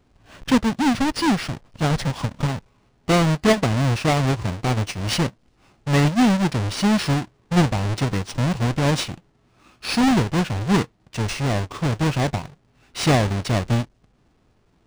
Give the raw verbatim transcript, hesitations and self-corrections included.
这对印刷技术要求很高，但标版印刷有很大的局限。每印一种新书，木板就得从头雕起，书有多少页就需要刻多少版，效率较低。